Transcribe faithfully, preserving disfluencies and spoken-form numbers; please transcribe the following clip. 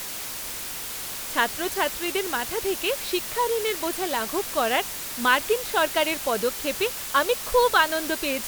ছাত্রছাত্রীদের মাথা থেকে শিক্ষা ঋণের বোঝা লাঘব করার মার্কিন সরকারের পদক্ষেপে আমি খুব আনন্দ পেয়েছি।